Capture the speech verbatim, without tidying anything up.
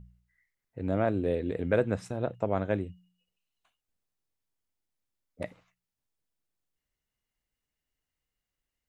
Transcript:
انما ال- ال- البلد نفسها لا طبعا غاليه. يعني